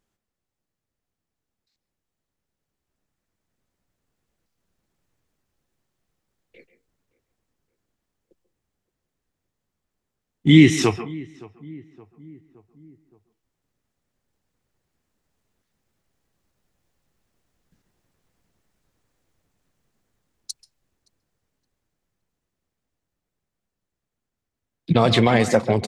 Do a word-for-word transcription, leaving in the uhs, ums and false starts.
Isso. Não, demais da conta.